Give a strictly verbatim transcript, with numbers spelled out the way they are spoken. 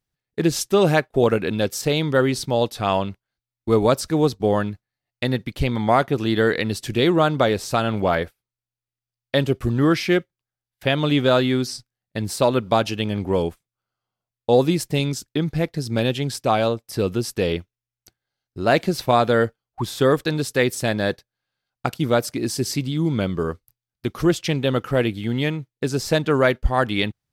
It is still headquartered in that same very small town where Watzke was born, and it became a market leader and is today run by a son and wife. Entrepreneurship, family values, and solid budgeting and growth. All these things impact his managing style till this day. Like his father, who served in the state senate, Aki Watzke is a C D U member. The Christian Democratic Union is a center-right party and